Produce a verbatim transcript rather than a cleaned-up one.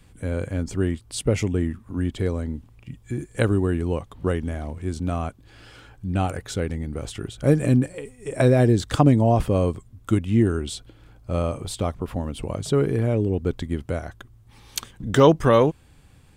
uh, and three, specialty retailing everywhere you look right now is not not exciting investors. And, and, and that is coming off of good years uh, stock performance-wise. So it had a little bit to give back. GoPro